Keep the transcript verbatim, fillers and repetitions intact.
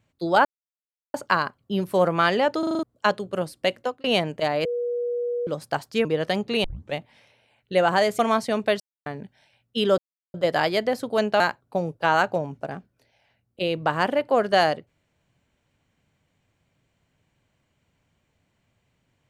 tú vas a informarle a tu, a tu prospecto cliente, a él, lo estás convierte en cliente, le vas a decir información personal y los detalles de su cuenta con cada compra. Eh, vas a recordar